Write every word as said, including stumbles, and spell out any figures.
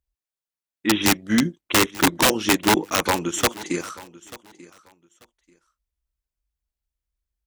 J'ai bu quelques gorgées d'eau avant de sortir.